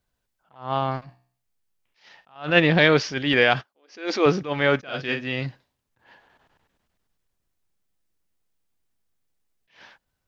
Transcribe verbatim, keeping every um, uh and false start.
啊啊，那你很有实力的呀，我升硕士都没有奖学金。